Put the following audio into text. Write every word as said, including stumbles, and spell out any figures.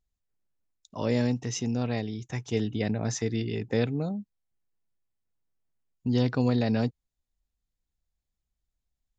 Obviamente siendo realistas que el día no va a ser eterno, ya como en la noche.